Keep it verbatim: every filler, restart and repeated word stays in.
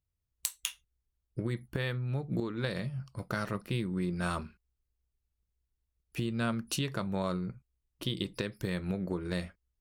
Wi pem mugule okato ki i wi nam. Pii nam tye ka mol ki i te pem mugule.